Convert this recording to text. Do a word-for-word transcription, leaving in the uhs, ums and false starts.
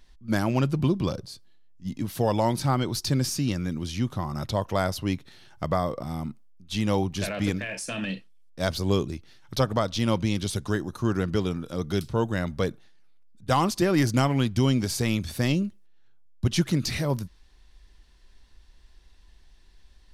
now one of the Blue Bloods. For a long time, it was Tennessee, and then it was UConn. I talked last week about um, Geno just Shout out being to Pat Summitt. Absolutely. I talked about Geno being just a great recruiter and building a good program, but Dawn Staley is not only doing the same thing, but you can tell that